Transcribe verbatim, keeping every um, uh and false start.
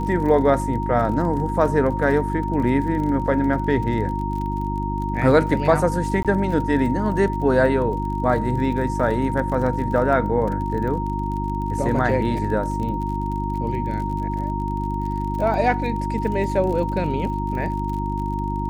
tive logo assim pra, não, eu vou fazer logo, que aí eu fico livre e meu pai não me aperreia. É, agora, tipo, passa não... os trinta minutos, ele, não, depois, aí eu, vai, desliga isso aí e vai fazer a atividade agora, entendeu? É ser mais rígido assim. Tô ligado. É, eu, eu acredito que também esse é o, é o caminho, né?